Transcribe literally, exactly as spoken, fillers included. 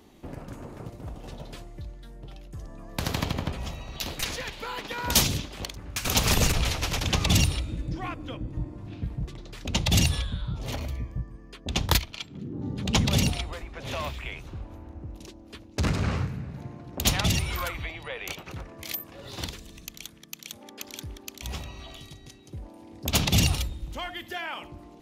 Target down!